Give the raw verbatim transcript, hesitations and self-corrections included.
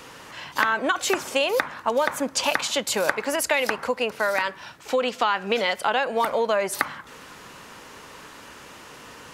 Um, not too thin. I want some texture to it because it's going to be cooking for around forty-five minutes. I don't want all those